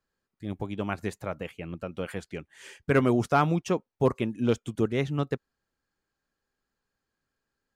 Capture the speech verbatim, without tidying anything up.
Tiene un poquito más de estrategia, no tanto de gestión. Pero me gustaba mucho porque los tutoriales no te